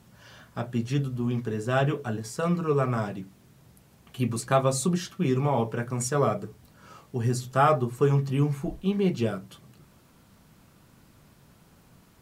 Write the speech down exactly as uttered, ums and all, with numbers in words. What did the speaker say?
a pedido do empresário Alessandro Lanari, que buscava substituir uma ópera cancelada. O resultado foi um triunfo imediato.